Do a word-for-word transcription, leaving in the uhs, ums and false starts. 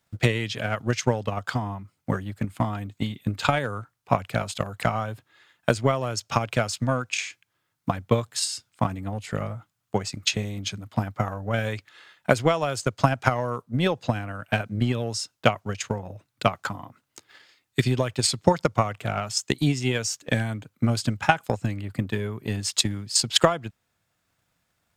page at rich roll dot com, where you can find the entire podcast archive, as well as podcast merch, my books, Finding Ultra, Voicing Change in the Plant Power Way, as well as the Plant Power Meal Planner at meals dot rich roll dot com. If you'd like to support the podcast, the easiest and most impactful thing you can do is to subscribe to